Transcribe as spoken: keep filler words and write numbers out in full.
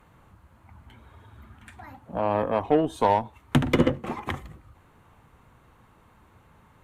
uh, a hole saw.